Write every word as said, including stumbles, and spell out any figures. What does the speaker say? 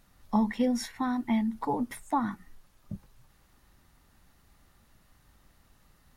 Oak Hills Farm and Goat Farm.